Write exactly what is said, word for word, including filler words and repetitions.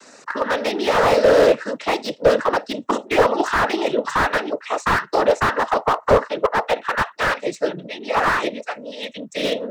คือมันไม่มีอะไรเลยคือแค่หยิบเดินเข้ามากินปุ๊บเดียวลูกค้าไม่เห็นลูกค้านั่งอยู่แค่สามตัวด้วยซ้ำแล้วเขาก็พูดให้ว่าเป็นพนักงานเฉยๆมันไม่มีอะไรในจากนี้จริงๆ